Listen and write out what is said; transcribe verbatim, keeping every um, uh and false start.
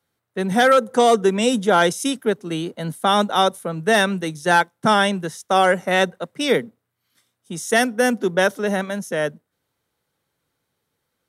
Then Herod called the Magi secretly and found out from them the exact time the star had appeared. He sent them to Bethlehem and said,